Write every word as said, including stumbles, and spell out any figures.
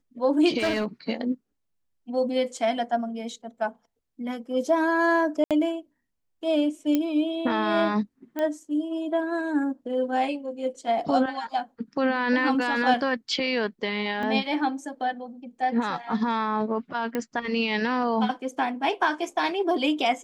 वो भी तो, ओके। वो भी अच्छा है, लता मंगेशकर का। लग जा गले के फिर हाँ, हंसी रात, भाई वो भी अच्छा है। और वो पुरा वाला पुराना हम गाना सफर, तो अच्छे ही होते हैं यार। मेरे हम सफर, वो भी कितना अच्छा हाँ है। हाँ, वो पाकिस्तानी है ना वो। पाकिस्तान भाई, पाकिस्तानी भले ही कैसे